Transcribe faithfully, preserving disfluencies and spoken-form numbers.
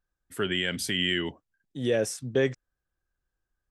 for the M C U. Yes, big